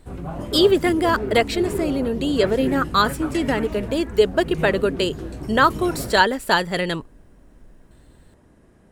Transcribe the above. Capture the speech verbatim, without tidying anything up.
ఈ విధంగా రక్షణ శైలి నుండి ఎవరైనా ఆశించే దానికంటే దెబ్బకి పడగొట్టే నాకౌట్స్ చాలా సాధారణం.